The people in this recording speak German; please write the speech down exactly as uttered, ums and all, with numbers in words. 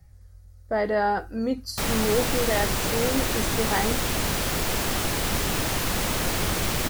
Bei der Mitsunobu-Reaktion ist die rein